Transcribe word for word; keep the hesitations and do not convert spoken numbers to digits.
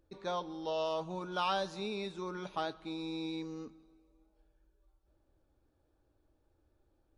الله العزيز الحكيم.